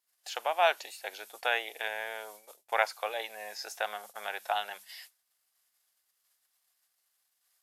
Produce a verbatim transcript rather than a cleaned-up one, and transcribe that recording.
trzeba walczyć. Także tutaj po raz kolejny systemem emerytalnym